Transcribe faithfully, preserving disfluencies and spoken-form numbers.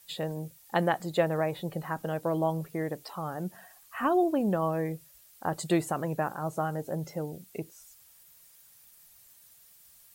and that degeneration can happen over a long period of time. How will we know uh, to do something about Alzheimer's until it's